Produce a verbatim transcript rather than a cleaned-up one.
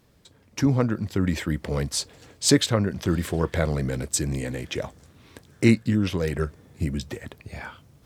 two hundred thirty-three points, six hundred thirty-four penalty minutes in the N H L. Eight years later, he was dead. Yeah.